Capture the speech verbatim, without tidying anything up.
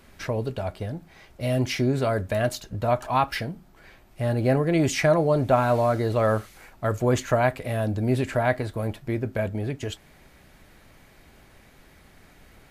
control the duck in and choose our advanced duck option. And again, we're going to use channel one dialogue as our, our voice track, and the music track is going to be the bed music. Just